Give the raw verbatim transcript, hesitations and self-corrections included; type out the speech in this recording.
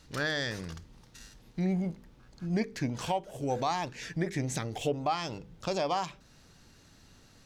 แม่งนึกถึงครอบครัวบ้างนึกถึงสังคมบ้างเข้าใจป่ะ